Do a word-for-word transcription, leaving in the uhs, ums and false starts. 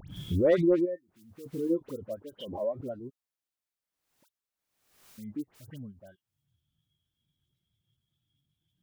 वेगवेगळ्या रीतींचो प्रयोग करपाच्या स्वभावाक लागून सायंटिस्ट असे म्हणतात.